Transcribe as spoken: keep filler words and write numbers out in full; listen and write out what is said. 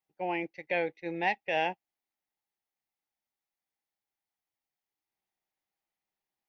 going to go to Mecca.